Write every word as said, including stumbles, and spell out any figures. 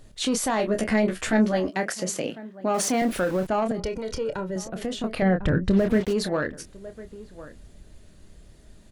She sighed with a kind of trembling ecstasy, while Sanford, with all the dignity of his official character, delivered these words.